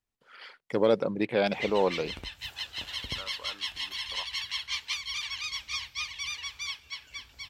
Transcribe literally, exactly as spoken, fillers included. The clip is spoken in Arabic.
كبلد امريكا يعني حلوه ولا ايه؟ ده سؤال كبير بصراحة.